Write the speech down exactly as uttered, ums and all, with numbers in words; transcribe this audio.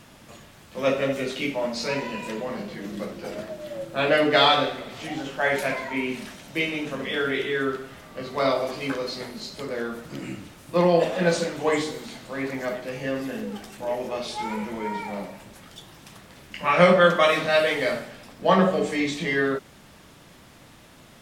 to let them just keep on singing if they wanted to. But uh, I know God and Jesus Christ have to be beaming from ear to ear as well as He listens to their little innocent voices raising up to Him and for all of us to enjoy as well. I hope everybody's having a wonderful feast here.